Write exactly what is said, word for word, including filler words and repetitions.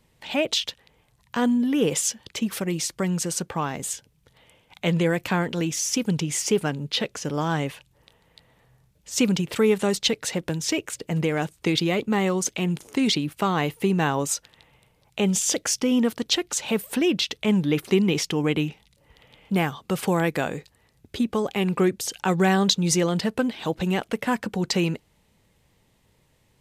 hatched unless Te Whare springs a surprise. And there are currently seventy-seven chicks alive. seventy-three of those chicks have been sexed, and there are thirty-eight males and thirty-five females. And sixteen of the chicks have fledged and left their nest already. Now, before I go, people and groups around New Zealand have been helping out the Kakapo team.